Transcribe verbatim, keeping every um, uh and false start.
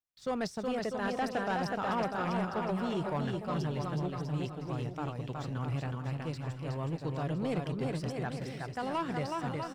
Suomessa vietetään tästä päivästä alkaen koko viikon kansallista lukuviikkoa ja tarkoituksena on herättää keskustelua lukutaidon merkityksestä. Täällä Lahdessa